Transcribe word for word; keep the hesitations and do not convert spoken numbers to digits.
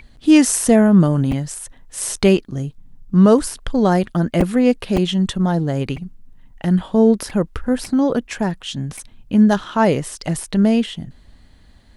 He is ceremonious, stately, most polite on every occasion to my lady, and holds her personal attractions in the highest estimation.